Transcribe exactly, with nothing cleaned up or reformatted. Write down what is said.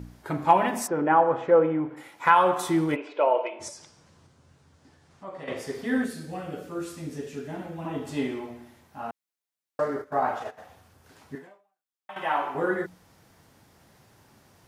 components. So now we'll show you how to install these. Okay, so here's one of the first things that you're going to want to do uh, to start your project. You're going to find out where you're